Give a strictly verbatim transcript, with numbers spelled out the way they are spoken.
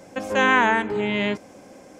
the scientist.